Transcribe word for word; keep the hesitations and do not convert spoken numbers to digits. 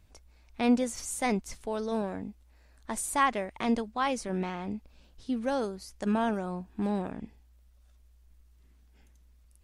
and his sense forlorn, A sadder and a wiser man, He rose the morrow morn.